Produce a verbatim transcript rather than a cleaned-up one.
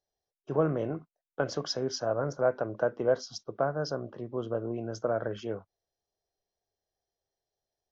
Igualment, van succeir-se abans de l'atemptat diverses topades amb tribus beduïnes de la regió.